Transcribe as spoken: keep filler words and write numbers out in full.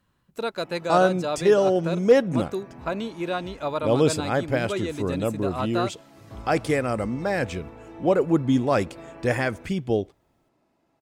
until midnight. Now listen, I pastored for a number of years. I cannot imagine what it would be like to have people